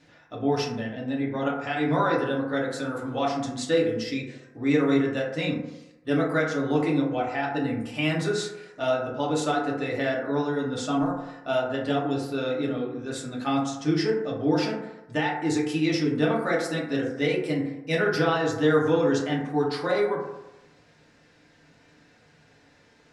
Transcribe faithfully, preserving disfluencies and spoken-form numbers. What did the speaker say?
abortion ban. And then he brought up Patty Murray, the Democratic senator from Washington State, and she reiterated that theme. Democrats are looking at what happened in Kansas, uh, the plebiscite that they had earlier in the summer uh, that dealt with uh, you know, this in the Constitution, abortion. That is a key issue. And Democrats think that if they can energize their voters and portray